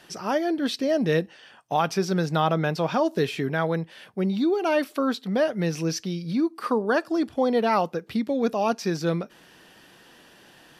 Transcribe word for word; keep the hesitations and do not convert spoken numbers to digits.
As I understand it, autism is not a mental health issue. Now, when, when you and I first met, Miz Liskey, you correctly pointed out that people with autism